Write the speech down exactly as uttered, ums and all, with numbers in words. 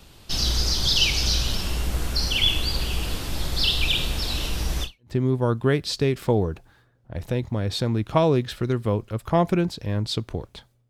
To move our great state forward. I thank my Assembly colleagues for their vote of confidence and support.